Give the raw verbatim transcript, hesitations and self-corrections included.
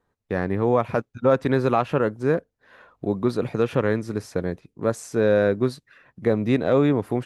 يعني هو لحد دلوقتي نزل عشر اجزاء، والجزء الحداشر هينزل السنة دي بس. آه، جزء جامدين قوي، مفهومش